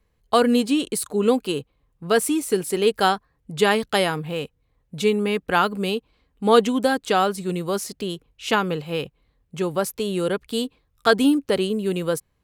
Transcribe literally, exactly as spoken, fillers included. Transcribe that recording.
اور نجی اسکولوں کے وسیع سلسلے کا جائے قیام ہے جن میں پراگ میں موجودہ چارلس یونیورسٹی شامل ہے جو وسطی یورپ کی قدیم ترین یونیورسٹی